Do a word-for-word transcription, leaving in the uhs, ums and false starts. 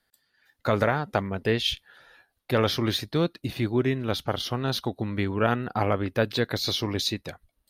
Caldrà, tanmateix, que a la sol·licitud hi figurin les persones que conviuran a l'habitatge que se sol·licita.